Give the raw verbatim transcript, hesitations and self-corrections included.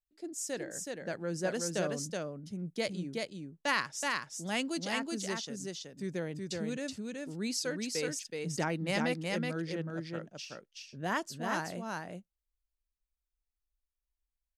Consider, Consider that Rosetta, that Rosetta Stone, Stone can get can you get you fast, fast language, language acquisition, acquisition through their through intuitive, their intuitive research-based, research-based dynamic, dynamic immersion, immersion approach. approach. That's, That's why, why